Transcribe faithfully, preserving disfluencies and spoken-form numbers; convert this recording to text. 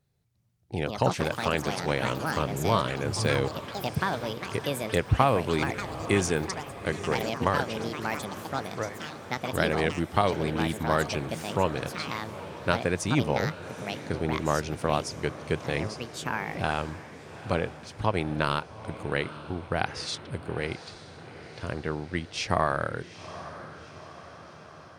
you know, culture that finds its way on online, and so it probably it, isn't. It probably isn't a great margin. Right. Right. I mean, we probably need margin from it. Not that it's evil, because we need margin for lots of good good things. Um, but it's probably not a great rest, a great time to recharge.